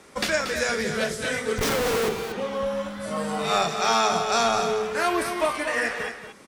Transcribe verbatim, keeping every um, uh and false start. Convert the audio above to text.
Family, that we best thing to do. Ah, ah, ah. Now it's fucking epic.